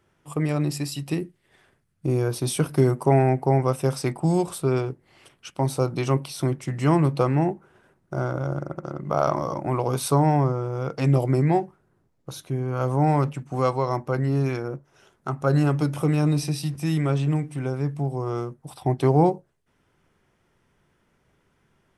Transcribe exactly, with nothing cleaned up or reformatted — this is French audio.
première nécessité. Et euh, c'est sûr que quand, quand on va faire ses courses, euh, je pense à des gens qui sont étudiants notamment, euh, bah, on le ressent euh, énormément. Parce que avant, tu pouvais avoir un panier, euh, un panier un peu de première nécessité. Imaginons que tu l'avais pour, euh, pour trente euros.